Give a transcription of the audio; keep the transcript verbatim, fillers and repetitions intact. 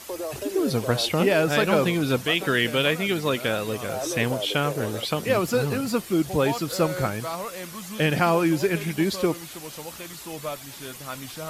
I think it was a restaurant. Yeah, it was like I don't a, think it was a bakery, but I think it was like a like a sandwich shop or something. Yeah, it was a it was a food place of some kind. And how he was introduced to.